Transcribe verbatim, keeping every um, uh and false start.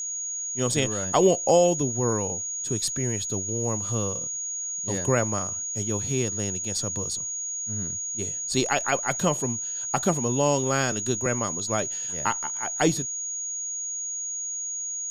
You know what I'm saying? Right. I want all the world to experience the warm hug of yeah. grandma and your head laying against her bosom. Mm-hmm. Yeah. See, I, I I come from I come from a long line of good grandmamas. Like yeah. I, I I used to